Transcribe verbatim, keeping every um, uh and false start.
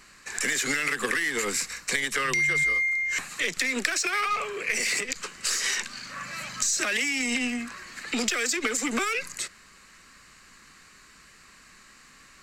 Tenés un gran recorrido, tenés que estar orgulloso. Estoy en casa, eh, salí, muchas veces me fui mal.